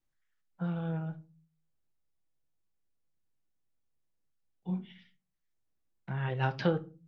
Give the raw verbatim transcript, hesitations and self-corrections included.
เอออุ๊ยตายแล้วเธอ